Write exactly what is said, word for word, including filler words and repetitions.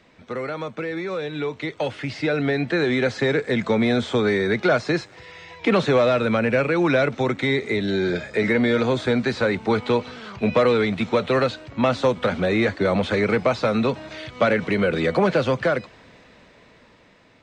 Programa previo en lo que oficialmente debiera ser el comienzo de, de clases, que no se va a dar de manera regular porque el, el gremio de los docentes ha dispuesto un paro de veinticuatro horas más otras medidas que vamos a ir repasando para el primer día. ¿Cómo estás, Oscar?